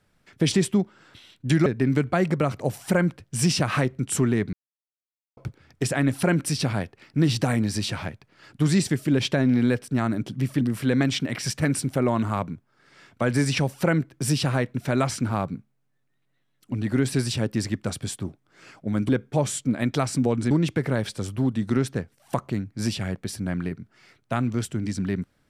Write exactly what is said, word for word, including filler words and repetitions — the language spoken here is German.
Verstehst du? Die Leute, denen wird beigebracht, auf Fremdsicherheiten zu leben. Ist eine Fremdsicherheit, nicht deine Sicherheit. Du siehst, wie viele Stellen in den letzten Jahren, wie viele, wie viele Menschen Existenzen verloren haben, weil sie sich auf Fremdsicherheiten verlassen haben. Und die größte Sicherheit, die es gibt, das bist du. Und wenn viele Posten entlassen worden sind, du nicht begreifst, dass du die größte fucking Sicherheit bist in deinem Leben, dann wirst du in diesem Leben